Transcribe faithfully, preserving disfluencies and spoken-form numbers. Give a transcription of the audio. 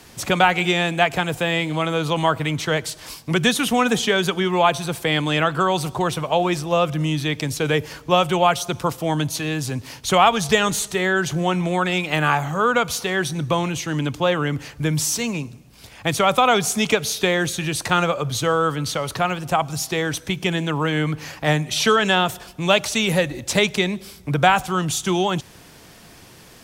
Let's come back again, that kind of thing, one of those little marketing tricks. But this was one of the shows that we would watch as a family. And our girls, of course, have always loved music. And so they love to watch the performances. And so I was downstairs one morning and I heard upstairs in the bonus room, in the playroom, them singing. And so I thought I would sneak upstairs to just kind of observe. And so I was kind of at the top of the stairs, peeking in the room. And sure enough, Lexi had taken the bathroom stool and